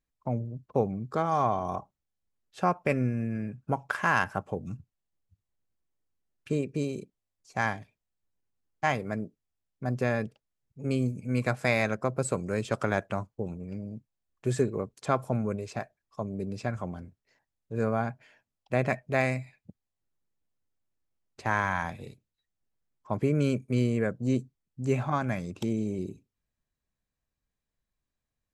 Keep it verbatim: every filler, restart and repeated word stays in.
ของผมก็ชอบเป็นมอคค่าครับผมพี่พี่ใช่ใช่มันมันจะมีมีกาแฟแล้วก็ผสมด้วยช็อกโกแลตเนาะผมรู้สึกว่าชอบคอมบิเนชันคอมบิเนชันของมันรู้สึกว่าได้ได้ได้ใช่ของพี่มีมีแบบยี่ยี่ห้อไหนที่